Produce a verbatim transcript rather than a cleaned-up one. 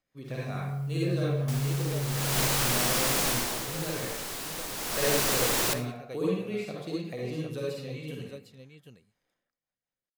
विधंगा नैरोजा थामजिद' बयनिख्रुइ साबसिन आइजो नुजाथिनायनि जुनै